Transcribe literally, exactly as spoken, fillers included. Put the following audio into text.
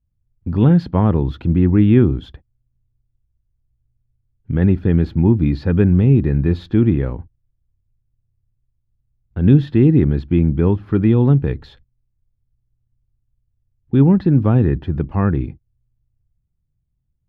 Glass bottles can be reused. Many famous movies have been made in this studio. A new stadium is being built for the Olympics. We weren't invited to the party.